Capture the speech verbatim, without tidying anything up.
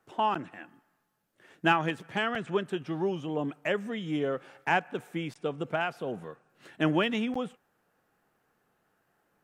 pawn him. Now his parents went to Jerusalem every year at the feast of the Passover. And when he was